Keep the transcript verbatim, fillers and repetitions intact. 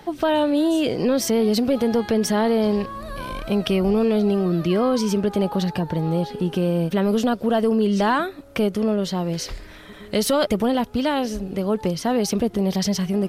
Para mí, no sé, yo siempre intento pensar en, en que uno no es ningún dios y siempre tiene cosas que aprender. Y que el flamenco es una cura de humildad que tú no lo sabes. Eso te pone las pilas de golpe, ¿sabes? Siempre tienes la sensación de